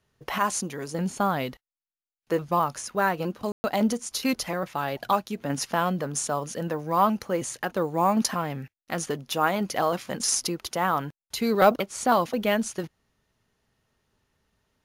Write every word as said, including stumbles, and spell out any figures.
Passengers inside the Volkswagen Polo and its two terrified occupants found themselves in the wrong place at the wrong time, as the giant elephant stooped down to rub itself against the